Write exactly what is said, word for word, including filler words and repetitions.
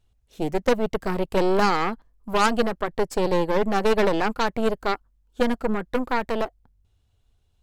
எதிர்த்த வீட்டுக்காரிக்கெல்லாம் வாங்கின பட்டு சேலைகள், நகைகள் எல்லாம் காட்டியிருக்கா. எனக்கு மட்டும் காட்டல.